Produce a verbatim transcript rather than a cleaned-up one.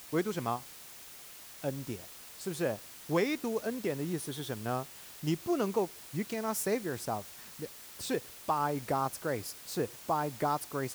唯独什么？恩典，是不是？唯独恩典的意思是什么呢？你不能够 ，you cannot save yourself， 是 by God's grace， 是 by God's grace